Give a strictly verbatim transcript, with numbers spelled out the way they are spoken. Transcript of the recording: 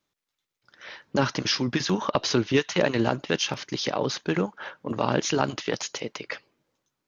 Nach dem Schulbesuch absolvierte er eine landwirtschaftliche Ausbildung und war als Landwirt tätig.